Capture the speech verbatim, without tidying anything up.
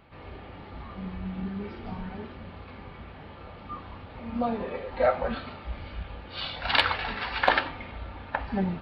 My camera.